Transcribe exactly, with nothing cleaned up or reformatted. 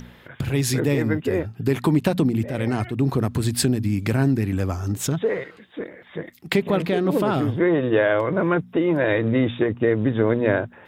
presidente perché, perché, del Comitato Militare eh, NATO, dunque una posizione di grande rilevanza, sì, sì, sì. che qualche anno fa si sveglia una mattina e dice che bisogna